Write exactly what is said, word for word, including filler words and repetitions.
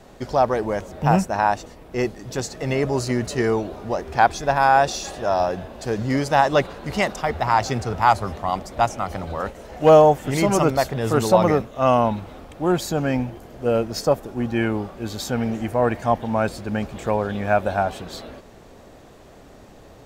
you collaborate with, pass mm-hmm. the hash, it just enables you to what capture the hash, uh, to use that. Like you can't type the hash into the password prompt. That's not going to work. Well, for you some, need some of the mechanism for to some log of the, um, we're assuming the the stuff that we do is assuming that you've already compromised the domain controller and you have the hashes.